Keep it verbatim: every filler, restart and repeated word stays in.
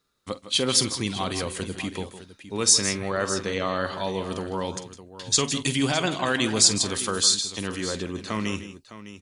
should have some clean audio for the people listening wherever they are all over the world. So if you, if you haven't already listened to the first interview I did with Tony,